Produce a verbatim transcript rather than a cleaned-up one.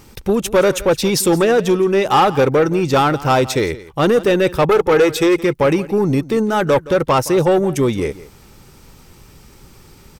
પૂછપરછ પછી સોમયાજુલુને આ ગરબડની જાણ થાય છે અને તેને ખબર પડે છે કે પડીકું નીતિનના ડૉક્ટર પાસે હોવું જોઈએ.